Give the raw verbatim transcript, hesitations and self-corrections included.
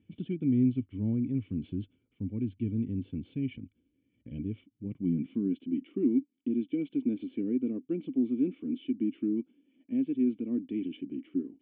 constitute the means of drawing inferences from what is given in sensation, and if what we infer is to be true, it is just as necessary that our principles of inference should be true as it is that our data should be true.